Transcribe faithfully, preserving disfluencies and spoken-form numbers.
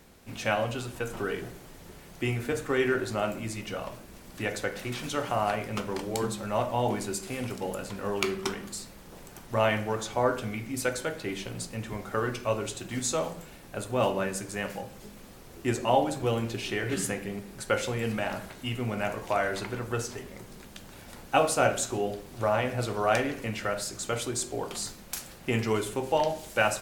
He challenges a fifth grade. Being a fifth grader is not an easy job. The expectations are high and the rewards are not always as tangible as in earlier grades. Ryan works hard to meet these expectations and to encourage others to do so, as well by his example. He is always willing to share his thinking, especially in math, even when that requires a bit of risk-taking. Outside of school, Ryan has a variety of interests, especially sports. He enjoys football, basketball,